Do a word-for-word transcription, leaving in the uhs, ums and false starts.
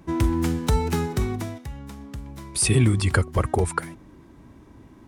Все люди как парковка.